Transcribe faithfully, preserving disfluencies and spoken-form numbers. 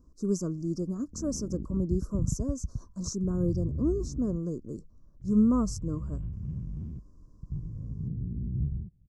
She was a leading actress of the Comédie Française, and she married an Englishman lately. You must know her.